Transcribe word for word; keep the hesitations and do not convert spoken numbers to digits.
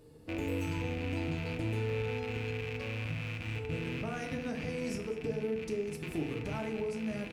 Mind in the haze of the better days before the body wasn't at